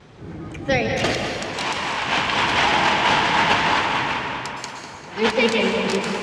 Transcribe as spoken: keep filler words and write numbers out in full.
Three. I'm thinking.